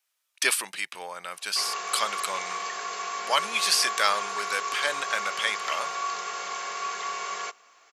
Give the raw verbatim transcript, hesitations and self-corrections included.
different people, and I've just kind of gone, why don't you just sit down with a pen and a paper